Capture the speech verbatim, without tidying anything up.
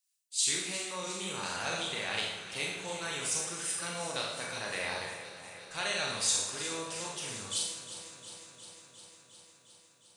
周辺の海は荒海であり、天候が予測不可能だったからである。彼らの食料供給の